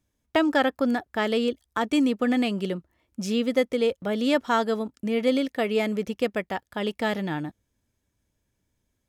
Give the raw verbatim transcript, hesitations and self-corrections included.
വട്ടം കറക്കുന്ന കലയിൽ അതിനിപുണനെങ്കിലും ജീവിതത്തിലെ വലിയ ഭാഗവും നിഴലിൽ കഴിയാൻ വിധിക്കപ്പെട്ട കളിക്കാരനാണ്